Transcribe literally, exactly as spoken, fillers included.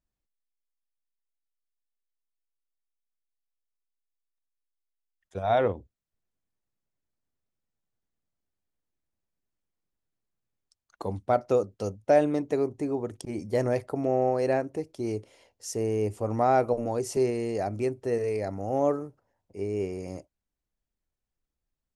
Claro, comparto totalmente contigo porque ya no es como era antes, que se formaba como ese ambiente de amor. eh,